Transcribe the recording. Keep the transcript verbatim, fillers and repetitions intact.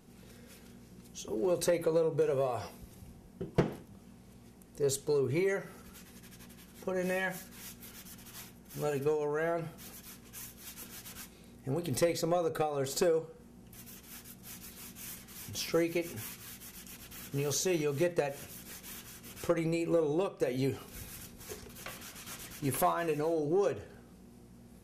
So we'll take a little bit of a, this blue here, put in there, let it go around. And we can take some other colors too and streak it, and you'll see you'll get that pretty neat little look that you you find in old wood.